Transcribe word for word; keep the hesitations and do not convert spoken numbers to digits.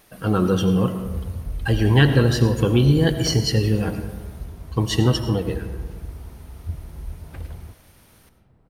en el deshonor, allunyat de la seva família i sense ajudar-la, com si no es conegueren.